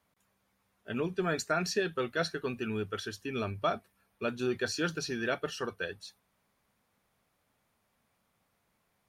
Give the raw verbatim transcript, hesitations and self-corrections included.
En última instància i pel cas que continuï persistint l'empat, l'adjudicació es decidirà per sorteig.